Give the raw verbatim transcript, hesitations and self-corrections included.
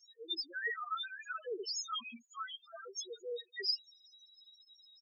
It was very odd. I know there was some funny parts of it.